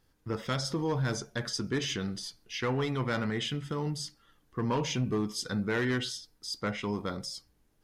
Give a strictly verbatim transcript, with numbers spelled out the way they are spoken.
The festival has exhibitions, showing of animation films, promotion booths and various special events.